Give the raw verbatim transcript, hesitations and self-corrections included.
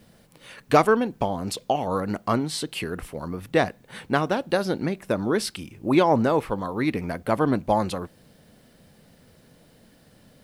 Government bonds are an unsecured form of debt. Now, that doesn't make them risky. We all know from our reading that government bonds are